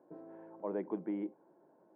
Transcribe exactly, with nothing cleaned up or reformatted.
or they could be